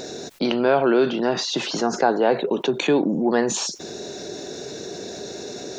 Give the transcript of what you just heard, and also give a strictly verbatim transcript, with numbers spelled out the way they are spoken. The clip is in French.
Il meurt le d'une insuffisance cardiaque au Tokyo Women's